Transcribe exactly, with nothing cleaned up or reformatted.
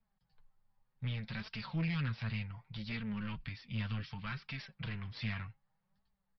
Mientras que Julio Nazareno, Guillermo López y Adolfo Vázquez renunciaron.